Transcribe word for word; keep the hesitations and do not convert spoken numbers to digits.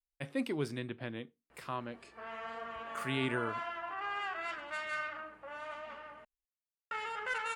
I think it was an independent comic creator